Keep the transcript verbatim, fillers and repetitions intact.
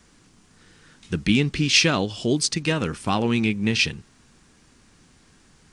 The B and P shell holds together following ignition.